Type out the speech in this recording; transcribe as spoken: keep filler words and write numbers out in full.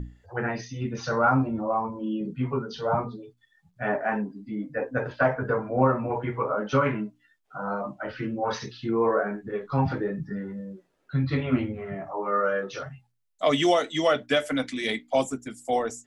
when I see the surrounding around me, the people that surround me, uh, and the that, that the fact that there are more and more people are joining, um, I feel more secure and uh, confident uh, continuing uh, our uh, journey. Oh, you are you are definitely a positive force